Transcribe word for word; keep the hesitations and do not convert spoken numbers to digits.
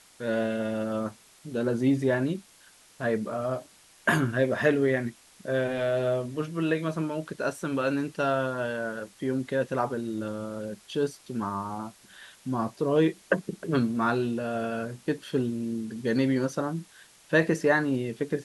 آه ده لذيذ يعني. هيبقى هيبقى حلو يعني. آه بوش بول ليج مثلا ممكن تقسم بقى ان انت في يوم كده تلعب التشيست مع مع تراي مع الكتف الجانبي مثلا. فاكس يعني فكرة